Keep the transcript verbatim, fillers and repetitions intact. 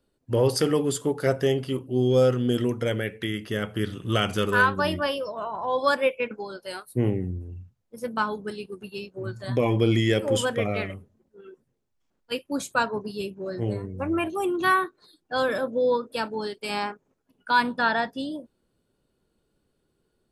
बहुत से लोग उसको कहते हैं कि ओवर मेलोड्रामेटिक या फिर लार्जर हाँ, देन वही लाइफ। वही ओवर रेटेड बोलते हैं उसको। हम्म। जैसे बाहुबली को भी यही बोलते हैं बाहुबली या कि ओवर पुष्पा। रेटेड। वही पुष्पा को भी यही बोलते हैं, बट हम्म। मेरे को इनका और वो क्या बोलते हैं, कांतारा थी,